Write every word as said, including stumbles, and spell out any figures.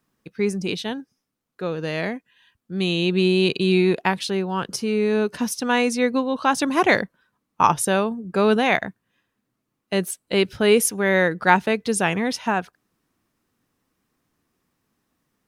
presentation, go there. Maybe you actually want to customize your Google Classroom header. Also, go there. It's a place where graphic designers have